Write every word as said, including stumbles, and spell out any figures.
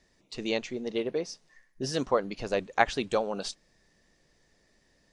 to the entry in the database. This is important because I actually don't want to